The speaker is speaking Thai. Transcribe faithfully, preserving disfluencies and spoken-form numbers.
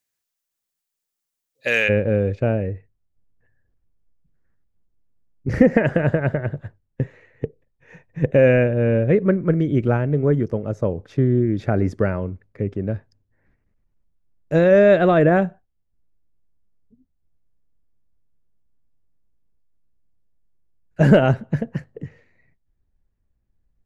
เออเออใช่ เออเออเฮ้ยมันมันมีอีกร้านหนึ่งว่าอยู่ตรงอโศกชื่อชาลีสบราวน์เคยกินนะเอออร่อยนะ